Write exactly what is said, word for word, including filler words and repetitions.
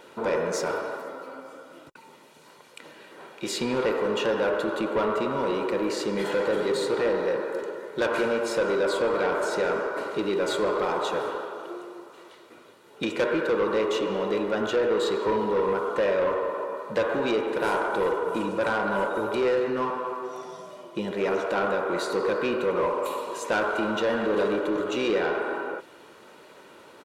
pensa. Il Signore conceda a tutti quanti noi, carissimi fratelli e sorelle, la pienezza della sua grazia e della sua pace. Il capitolo decimo del Vangelo secondo Matteo, da cui è tratto il brano odierno, in realtà da questo capitolo sta attingendo la liturgia